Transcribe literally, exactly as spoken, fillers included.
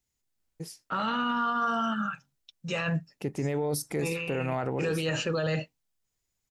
Es Ah, ya que tiene bosques, pero no sé, creo que árboles. ya sé cuál es.